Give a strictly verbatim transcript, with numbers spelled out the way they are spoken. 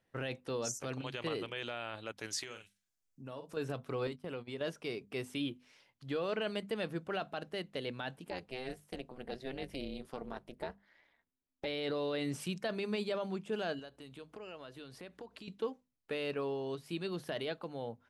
Correcto, Está como actualmente llamándome la, la atención. no, pues aprovechalo, vieras que, que sí. Yo realmente me fui por la parte de telemática, que es telecomunicaciones y informática, pero en sí también me llama mucho la, la atención programación. Sé poquito, pero sí me gustaría como